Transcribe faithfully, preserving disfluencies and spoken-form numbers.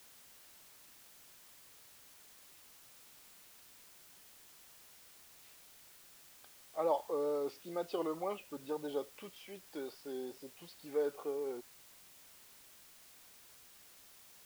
Alors, euh, ce qui m'attire le moins, je peux te dire déjà tout de suite, euh, c'est c'est tout ce qui va être euh,